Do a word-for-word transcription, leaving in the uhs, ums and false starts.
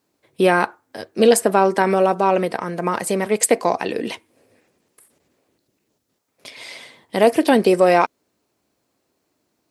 Ja millaista valtaa me ollaan valmiita antamaan esimerkiksi tekoälylle. Rekrytointia voi